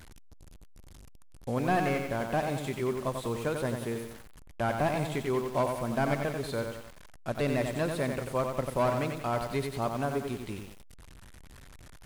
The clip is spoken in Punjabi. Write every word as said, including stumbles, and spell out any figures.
ਉਹਨਾਂ ਨੇ Tata institute of social sciences, Tata institute of fundamental research ਅਤੇ national centre for performing arts ਦੀ ਸਥਾਪਨਾ ਵੀ ਕੀਤੀ।